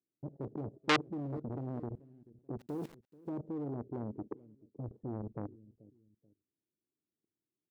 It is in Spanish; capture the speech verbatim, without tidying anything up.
Hacia próximas grandes, esto es parte del Atlántico occidental.